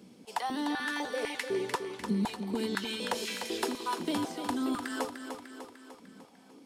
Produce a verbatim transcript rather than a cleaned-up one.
Ni kweli mapenzi noga